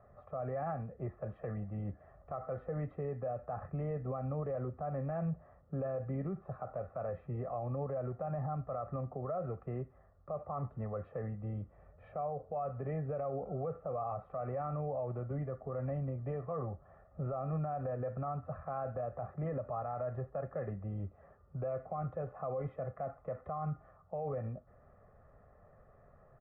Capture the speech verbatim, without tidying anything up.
استرالیا هم ایستل شوي دي. ټاکل شوي چې د تخلیې دوه نورې الوتنې نن له بیروت څخه ترسره شي او نورې الوتنې هم په راتلونکو ورځو کې په پا پام کې نیول شوي دي. شاوخوا درې زره اوه سوه استرالیانو او د دوی د کورنۍ نږدې غړو ځانونه له لبنان څخه د تخلیې لپاره راجستر کړي دي. د کوانټس هوایي شرکت کپټان اوون